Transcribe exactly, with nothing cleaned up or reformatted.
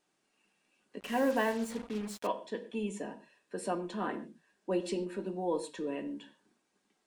The caravans had been stopped at Giza for some time, waiting for the wars to end.